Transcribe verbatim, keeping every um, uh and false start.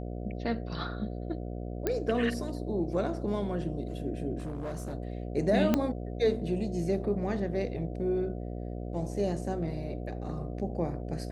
Je sais pas. Oui, dans le sens où, voilà comment moi je, me- je, je, je vois ça. Et d'ailleurs, Oui. moi, je, je lui disais que moi, j'avais un peu pensé à ça, mais euh, pourquoi? Parce